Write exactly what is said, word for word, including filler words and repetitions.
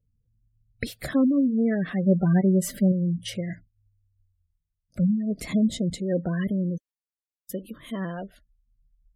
Become aware how your body is feeling in the chair. Bring your attention to your body and the that you have.